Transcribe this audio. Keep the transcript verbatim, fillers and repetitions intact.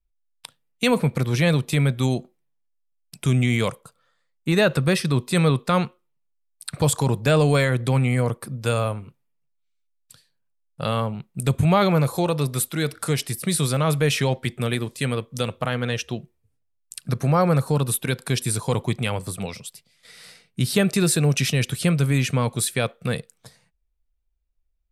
имахме предложение да отиваме до, до Ню Йорк. Идеята беше да отиваме до там, по-скоро Делауер, до Ню Йорк, да, а, да помагаме на хора да, да строят къщи. В смисъл, за нас беше опит, нали, да отиваме да, да направим нещо, да помагаме на хора да строят къщи за хора, които нямат възможности. И хем ти да се научиш нещо, хем да видиш малко свят. Не.